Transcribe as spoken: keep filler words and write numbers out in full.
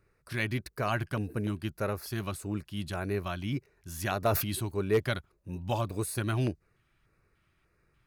Credit card کمپنیوں کی طرف سے وصول کی جانے والی زیادہ فیسوں کو لے کر بہت غصے میں ہوں۔